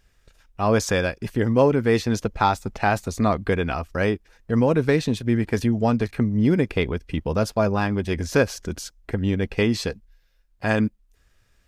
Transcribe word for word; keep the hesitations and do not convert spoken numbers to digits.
I always say that if your motivation is to pass the test, that's not good enough, right? Your motivation should be because you want to communicate with people. That's why language exists. It's communication. And